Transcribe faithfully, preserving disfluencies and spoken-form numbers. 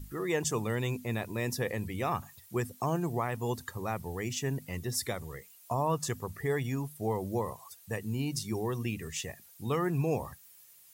experiential learning in Atlanta and beyond, with unrivaled collaboration and discovery, all to prepare you for a world that needs your leadership. Learn more